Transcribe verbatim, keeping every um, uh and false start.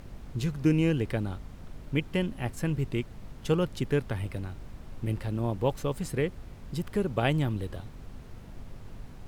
ᱡᱩᱜᱽ ᱫᱩᱱᱤᱭᱟᱹ ᱞᱮᱠᱟᱱᱟᱜ ᱢᱤᱫᱴᱮᱱ ᱮᱠᱥᱮᱱ ᱵᱷᱤᱛᱤᱠ ᱪᱚᱞᱚᱛ ᱪᱤᱛᱟᱹᱨ ᱛᱟᱦᱮᱸ ᱠᱟᱱᱟ, ᱢᱮᱱᱠᱷᱟᱱ ᱱᱚᱣᱟ ᱵᱚᱠᱥ ᱚᱯᱷᱤᱥ ᱨᱮ ᱡᱤᱛᱠᱟᱹᱨ ᱵᱟᱭ ᱧᱟᱢ ᱞᱮᱫᱟ ᱾